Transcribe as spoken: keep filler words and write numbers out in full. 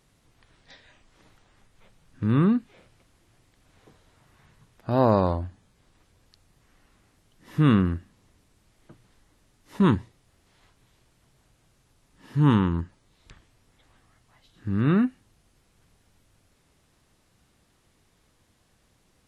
Hmm? Oh. Hmm. Hmm. Hmm. Hmm?